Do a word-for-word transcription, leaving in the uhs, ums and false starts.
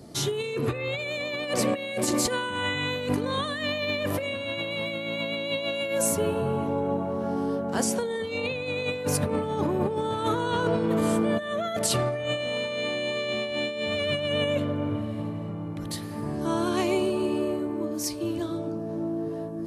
She beat me to take life easy as the leaves grow on the tree. But I was young